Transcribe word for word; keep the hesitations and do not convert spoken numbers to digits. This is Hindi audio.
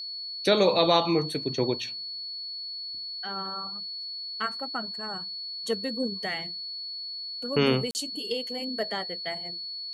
चलो अब आप मुझसे पूछो कुछ। आ, आपका पंखा जब भी घूमता है तो वो हम्म। भविष्य की एक लाइन बता देता है।